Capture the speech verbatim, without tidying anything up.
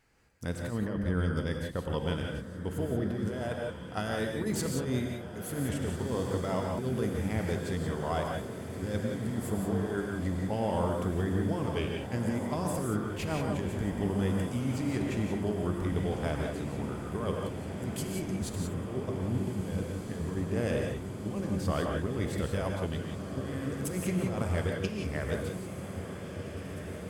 That's coming up here in the next couple of minutes. Before we do that, I recently finished a book about building habits in your life that move you from where you are to where you want to be. And the author challenges people to make easy, achievable, repeatable habits in order to grow. The key is to grow a little bit every day. One insight really stuck out to me. Thinking about a habit, any habit,